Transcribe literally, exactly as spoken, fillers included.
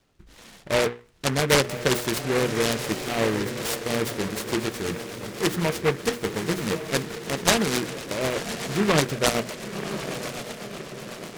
Uh, another of the places your advanced power has been distributed is much more difficult, isn't it? And, and Manny, uh, you write about